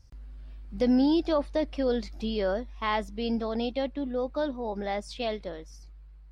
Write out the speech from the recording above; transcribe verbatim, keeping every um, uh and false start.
The meat of the killed deer has been donated to local homeless shelters.